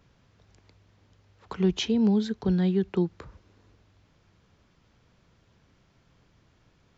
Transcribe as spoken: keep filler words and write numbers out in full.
включи музыку на ютуб